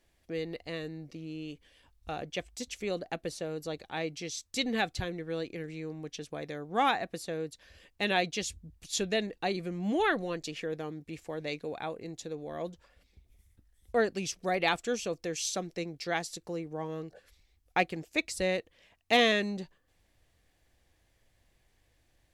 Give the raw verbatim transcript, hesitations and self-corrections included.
and the uh, Jeff Ditchfield episodes, like I just didndidn't have time to really interview them, which is why they're raw episodes. And I just, so then I even more want to hear them before they go out into the world, or at least right after. So if there's something drastically wrong, I can fix it. And